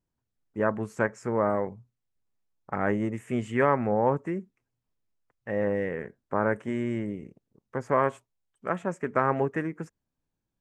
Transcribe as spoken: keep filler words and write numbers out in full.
de abuso sexual. Aí ele fingiu a morte, eh, para que o pessoal ach- achasse que ele estava morto, ele